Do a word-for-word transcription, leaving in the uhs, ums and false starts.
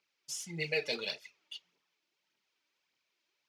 cinématographique.